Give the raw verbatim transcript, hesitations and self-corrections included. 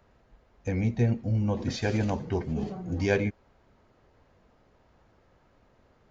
Emiten un noticiario nocturno, diario